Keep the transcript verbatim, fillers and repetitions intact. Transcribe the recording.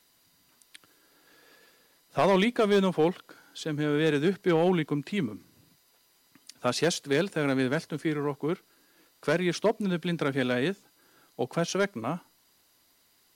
Það á líka við um fólk sem hefur verið uppi á ólíkum tímum. Það sést vel þegar við veltum fyrir okkur hverjir stofnuðu Blindrafélagið og hvers vegna